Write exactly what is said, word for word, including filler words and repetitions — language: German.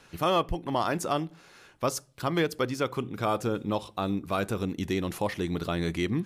Ich fange mal Punkt Nummer eins an. Was haben wir jetzt bei dieser Kundenkarte noch an weiteren Ideen und Vorschlägen mit reingegeben?